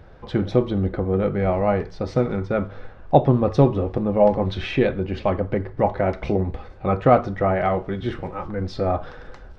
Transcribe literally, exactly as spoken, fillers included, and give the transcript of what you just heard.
Two tubs in my cupboard, it'll be alright. So I sent it to them. Opened my tubs up and they've all gone to shit. They're just like a big rock hard clump. And I tried to dry it out, but it just wasn't happening. So